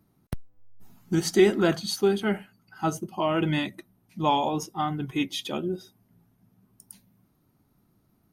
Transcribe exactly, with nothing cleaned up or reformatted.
The state legislature has the power to make laws and impeach judges.